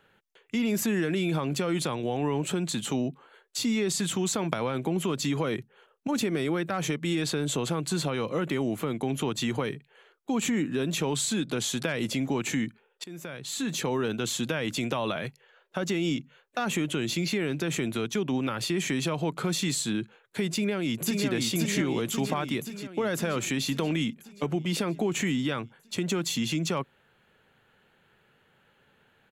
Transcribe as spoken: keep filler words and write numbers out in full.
一零四人力银行教育长王荣春指出，企业释出上百万工作机会，目前每一位大学毕业生手上至少有 二点五 份工作机会。过去人求事的时代已经过去，现在事求人的时代已经到来。他建议大学准新鲜人在选择就读哪些学校或科系时，可以尽量以自己的兴趣为出发点，未来才有学习动力，而不必像过去一样迁就起薪教。